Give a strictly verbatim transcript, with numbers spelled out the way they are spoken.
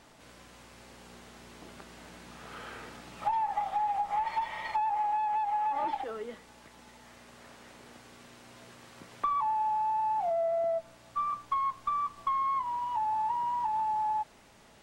I'll show you.